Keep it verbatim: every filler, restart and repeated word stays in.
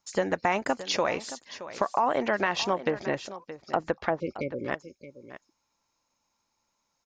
the bank of choice for all international business of the present government.